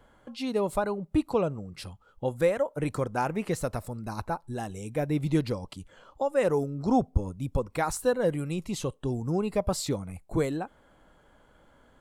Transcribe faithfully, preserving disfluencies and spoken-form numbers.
Oggi devo fare un piccolo annuncio, ovvero ricordarvi che è stata fondata la Lega dei Videogiochi, ovvero un gruppo di podcaster riuniti sotto un'unica passione, quella